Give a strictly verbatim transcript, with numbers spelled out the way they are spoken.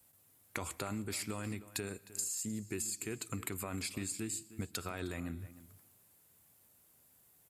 Doch dann beschleunigte Seabiscuit und gewann schließlich mit drei Längen.